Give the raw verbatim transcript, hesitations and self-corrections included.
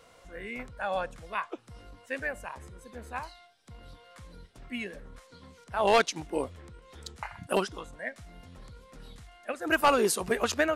Isso aí tá ótimo, vá. Sem pensar, se você pensar, pira. Tá ótimo, pô. Tá gostoso, né? Eu sempre falo isso, os